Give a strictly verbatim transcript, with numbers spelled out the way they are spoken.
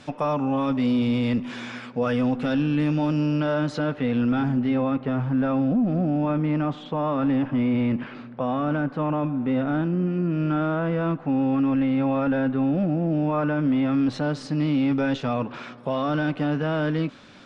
المقربين ويكلم الناس في المهد وكهلا ومن الصالحين قالت رب أنى يكون لي ولد ولم يمسسني بشر قال كذلك